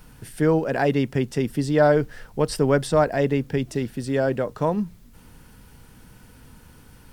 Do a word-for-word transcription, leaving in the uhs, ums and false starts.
Phil at A D P T Physio. What's the website? A D P T physio dot com.